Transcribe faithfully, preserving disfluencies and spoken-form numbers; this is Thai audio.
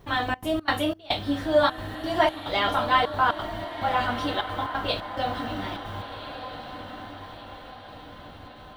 มามาจิ้มมาจิ้มเปลี่ยนที่เครื่องที่เคยทำแล้วจำได้หรือเปล่าเวลาทำผิดแล้วต้องมาเปลี่ยนเครื่องทำยังไง